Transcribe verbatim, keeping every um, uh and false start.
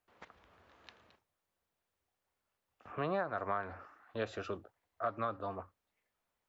У меня нормально. Я сижу одна дома.